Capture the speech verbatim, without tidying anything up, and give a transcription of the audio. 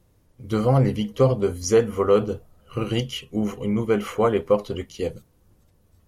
Devant les victoires de Vsevolod, Rurik ouvre une nouvelle fois les portes de Kiev.